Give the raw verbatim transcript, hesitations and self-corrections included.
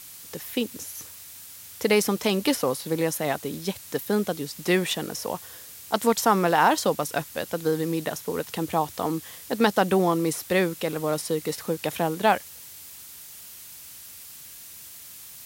det finns. Till dig som tänker så så vill jag säga att det är jättefint att just du känner så. Att vårt samhälle är så pass öppet att vi vid middagsbordet kan prata om ett metadonmissbruk eller våra psykiskt sjuka föräldrar.